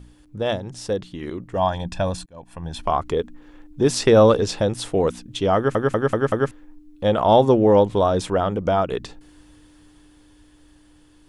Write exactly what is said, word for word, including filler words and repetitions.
"Then," said Hugh, drawing a telescope from his pocket, "this hill is henceforth geography, and all the world lies round about it."